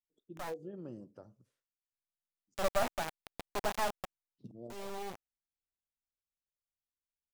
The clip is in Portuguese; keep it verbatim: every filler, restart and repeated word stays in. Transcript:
Se movimenta. Eu